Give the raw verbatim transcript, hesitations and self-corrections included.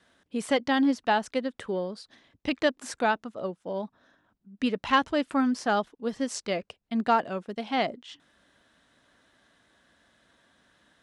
He set down his basket of tools, picked up the scrap of offal, beat a pathway for himself with his stick, and got over the hedge.